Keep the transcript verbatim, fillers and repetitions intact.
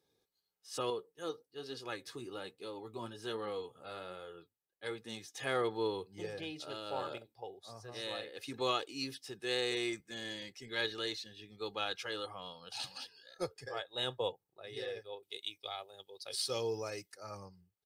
So you'll, you'll just like tweet like, yo, we're going to zero. Uh, everything's terrible. Yeah. Engagement uh, farming posts. Uh-huh. Yeah, like, if you bought E T H today, then congratulations, you can go buy a trailer home or something like that. Okay. Right, Lambo. Like, yeah, yeah go get E T H, Lambo type. So, like, um,